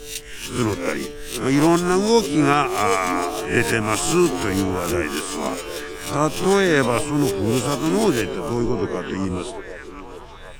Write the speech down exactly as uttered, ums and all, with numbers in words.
のったり、いろんな動きが出てますという話題ですわ。例えばそのふるさと納税ってどういうことかと言いますと、